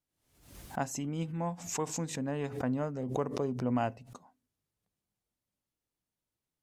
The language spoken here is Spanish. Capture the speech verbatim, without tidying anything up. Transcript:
Asimismo, fue funcionario español del cuerpo diplomático.